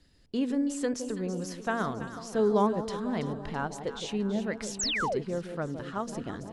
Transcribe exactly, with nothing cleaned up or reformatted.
Even since the ring was found, so long a time had passed that she never expected to hear from the house again.